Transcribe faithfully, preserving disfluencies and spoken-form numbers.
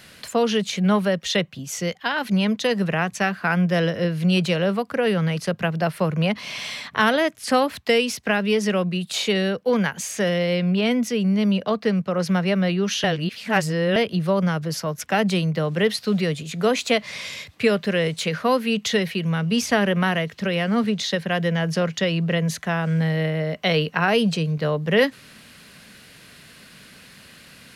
tworzyć nowe przepisy, a w Niemczech wraca handel w niedzielę w okrojonej co prawda formie. Ale co w tej sprawie zrobić u nas? Między innymi o tym porozmawiamy już z Iwona Wysocka. Dzień dobry. W studio dziś goście Piotr Ciechowicz, firma Bisar, Marek Trojanowicz, szef Rady Nadzorczej Brenscan A I. Dzień dobry.